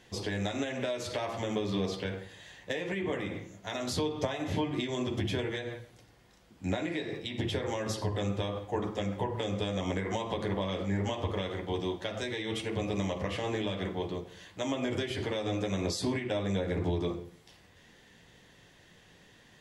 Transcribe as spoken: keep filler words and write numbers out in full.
ನನ್ನ entire staff members ಅಷ್ಟೇ, everybody. And I am so thankful ಈ ಒಂದು ಪಿಕ್ಚರ್ಗೆ, ನನಗೆ ಈ ಪಿಕ್ಚರ್ ಮಾಡಿಸ್ಕೊಟ್ಟಂತ ಕೊಡ್ತ ಕೊಟ್ಟಂತ ನಮ್ಮ ನಿರ್ಮಾಪಕರ ನಿರ್ಮಾಪಕರಾಗಿರ್ಬೋದು, ಕತೆಗೆ ಯೋಚನೆ ಬಂದ ನಮ್ಮ ಪ್ರಶಾಂತ್ ನೀಲ್ ಆಗಿರ್ಬೋದು, ನಮ್ಮ ನಿರ್ದೇಶಕರಾದಂಥ ನನ್ನ ಸೂರಿ ಡಾರ್ಲಿಂಗ್ ಆಗಿರ್ಬೋದು.